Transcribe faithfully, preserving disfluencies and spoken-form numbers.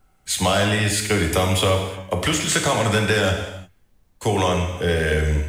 smiley, skriv lige thumbs up, og pludselig så kommer der den der kolon, øh,